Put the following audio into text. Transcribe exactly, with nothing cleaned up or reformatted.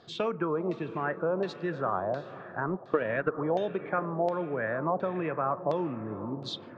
So doing, it is my earnest desire and prayer that we all become more aware not only of our own needs,